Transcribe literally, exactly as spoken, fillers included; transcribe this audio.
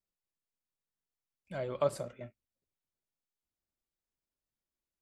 ايوه، اثر يعني.